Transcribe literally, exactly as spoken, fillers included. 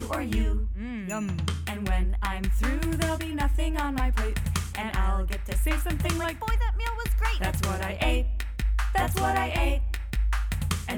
for you. Mm, yum. And when I'm through, there'll be nothing on my plate, and I'll get to say something like, boy, that meal was great. That's what I ate. That's what I ate.